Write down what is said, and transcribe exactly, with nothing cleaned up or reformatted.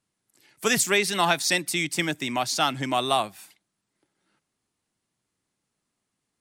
For this reason I have sent to you Timothy, my son, whom I love.